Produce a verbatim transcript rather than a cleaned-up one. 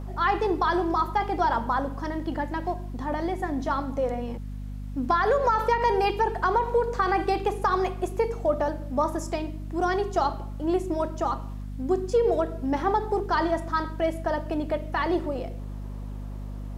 आए दिन बालू माफिया के द्वारा बालू खनन की घटना को धड़ल्ले से अंजाम दे रहे हैं। बालू माफिया का नेटवर्क अमरपुर थाना गेट के सामने स्थित होटल, बस स्टैंड, पुरानी चौक, इंग्लिश मोड़ चौक, बुच्ची मोड़, महमदपुर काली स्थान, प्रेस क्लब के निकट फैली हुई है।